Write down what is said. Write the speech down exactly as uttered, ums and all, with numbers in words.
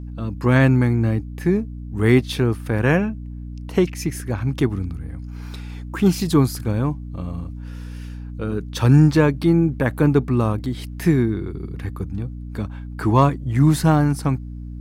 어, 브라이언 맥나이트, 레이첼 페렐, 테이크 식스가 함께 부른 노래예요. 퀸시 존스가요 어, 어, 전작인 Back on the Block이 히트를 했거든요. 그러니까 그와 유사한 성